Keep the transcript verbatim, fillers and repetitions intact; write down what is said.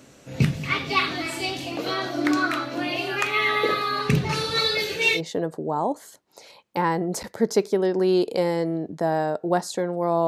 Of wealth, and particularly in the Western world.